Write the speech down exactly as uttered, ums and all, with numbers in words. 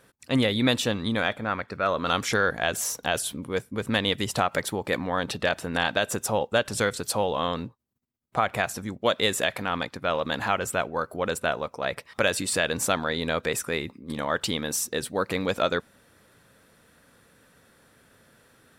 And yeah, you mentioned, you know, economic development. I'm sure as as with, with many of these topics, we'll get more into depth in that. That's its whole that deserves its whole own podcast of what is economic development? How does that work? What does that look like? But as you said, in summary, you know, basically, you know, our team is is working with other